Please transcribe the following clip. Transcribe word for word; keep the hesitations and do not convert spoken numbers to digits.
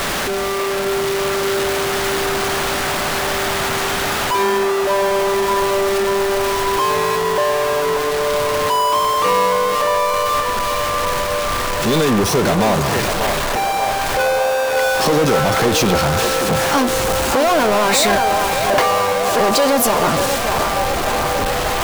淋了雨会感冒的，喝口酒吧，可以去止寒。啊，不用了，罗老师，我这就走了。